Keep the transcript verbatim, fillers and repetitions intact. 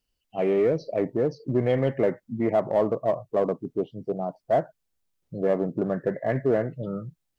I A S, I P S, you name it, like we have all the uh, cloud applications in our stack. We have implemented end to end in